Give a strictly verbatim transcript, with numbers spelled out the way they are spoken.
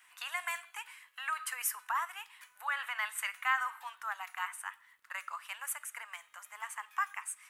Tranquilamente, Lucho y su padre vuelven al cercado junto a la casa, recogen los excrementos de las alpacas